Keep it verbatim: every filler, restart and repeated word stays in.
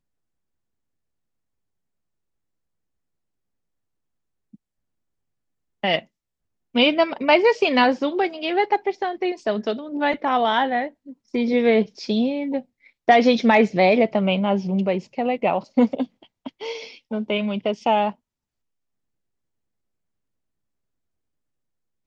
É. Mas, na- mas assim, na Zumba ninguém vai estar prestando atenção, todo mundo vai estar lá, né? Se divertindo. Da gente mais velha também na Zumba, isso que é legal. Não tem muito essa.